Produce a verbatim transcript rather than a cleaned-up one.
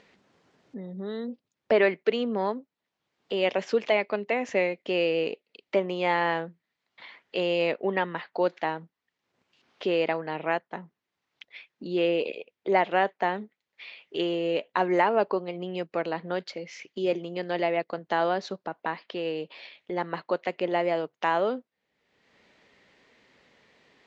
Ujú. Pero el primo, eh, resulta y acontece que tenía, eh, una mascota que era una rata, y, eh, la rata, eh, hablaba con el niño por las noches, y el niño no le había contado a sus papás que la mascota que él había adoptado